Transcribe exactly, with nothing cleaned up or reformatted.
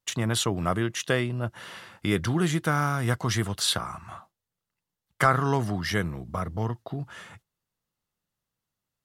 společně nesou na Vilštejn, je důležitá jako život sám. Karlovu ženu Barborku